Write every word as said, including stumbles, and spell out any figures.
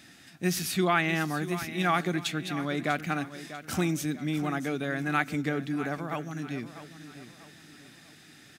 This is who I am, or this, you know, I go to church in a way. God kind of cleans me when I go there, and then I can go do whatever I want to do.